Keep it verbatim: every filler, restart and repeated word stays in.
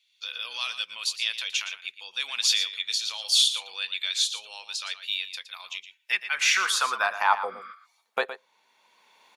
a lot of the most anti-China people, they want to say, okay, this is all stolen. You guys stole all this I P and technology. I'm sure some of that happened, but